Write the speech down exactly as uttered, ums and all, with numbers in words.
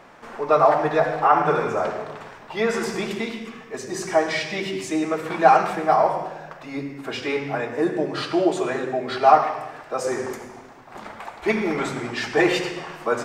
und dann auch mit der anderen Seite. Hier ist es wichtig, es ist kein Stich. Ich sehe immer viele Anfänger auch, die verstehen einen Ellbogenstoß oder Ellbogenschlag, dass sie picken müssen wie ein Specht, weil sie